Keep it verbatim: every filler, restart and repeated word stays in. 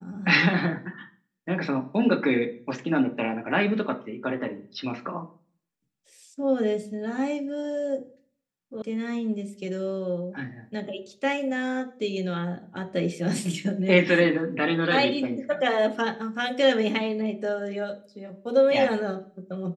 なんかその音楽お好きなんだったら、なんかライブとかって行かれたりしますか？そうですね、ライブは行ってないんですけど、はいはい、なんか行きたいなっていうのはあったりしますけどね。えー、それ誰のライブ行きたいんですか？ファンクラブに入らないとよ、よっぽど無理なのと思っ